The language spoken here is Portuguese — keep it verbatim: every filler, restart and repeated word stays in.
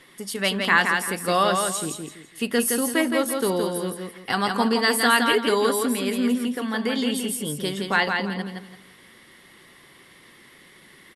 Se tiver em casa que você goste, fica super gostoso. É uma combinação agridoce mesmo e fica uma delícia, assim. Queijo coalho combina